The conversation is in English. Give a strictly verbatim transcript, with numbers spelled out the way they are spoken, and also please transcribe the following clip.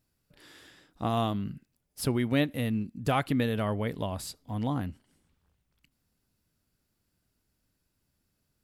Um, so we went and documented our weight loss online.